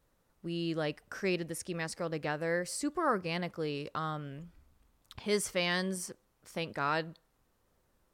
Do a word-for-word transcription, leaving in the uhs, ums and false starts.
we like created the Ski Mask Girl together super organically. Um, his fans, thank God,